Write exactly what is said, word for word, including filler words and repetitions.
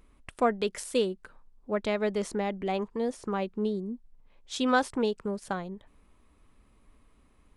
For Dick's sake, whatever this mad blankness might mean, she must make no sign.